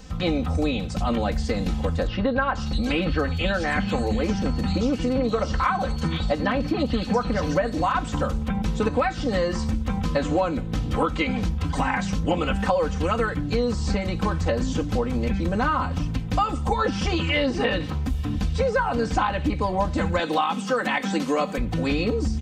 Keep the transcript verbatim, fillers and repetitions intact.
in Queens, unlike Sandy Cortez. She did not major in international relations at T U. She didn't even go to college. At nineteen, she was working at Red Lobster. So the question is, as one working class woman of color to another, is Sandy Cortez supporting Nicki Minaj? Of course she isn't. She's not on the side of people who worked at Red Lobster and actually grew up in Queens.